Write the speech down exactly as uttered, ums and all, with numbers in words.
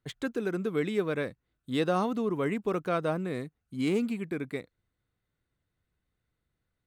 கஷ்டத்துல இருந்து வெளிய வர ஏதாவது ஒரு வழி பொறக்காதான்னு ஏங்கிக்கிட்டு இருக்கேன்.